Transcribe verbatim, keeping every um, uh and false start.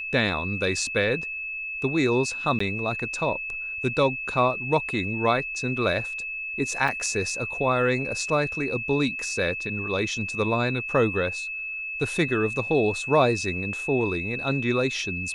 Down they sped, the wheels humming like a top, the dog-cart rocking right and left, its axis acquiring a slightly oblique set in relation to the line of progress, the figure of the horse rising and falling in undulations